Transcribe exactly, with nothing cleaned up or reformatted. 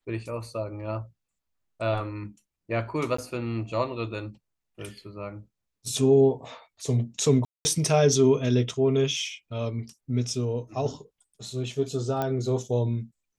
würde ich auch sagen, ja. Ähm, ja, cool. Was für ein Genre denn, würdest du sagen? So zum, zum größten Teil so elektronisch, ähm, mit so auch, so ich würde so sagen, so vom